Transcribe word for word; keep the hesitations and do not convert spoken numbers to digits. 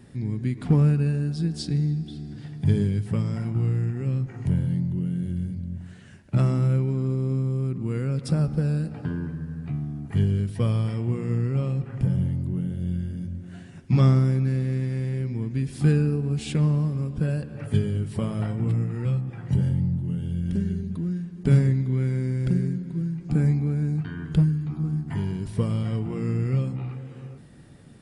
Would be quite as it seems if I were a penguin. I would wear a top hat if I were a penguin. My name would be Phil or Sean or Pat if I were a penguin. Penguin, penguin, penguin, penguin, penguin. If I were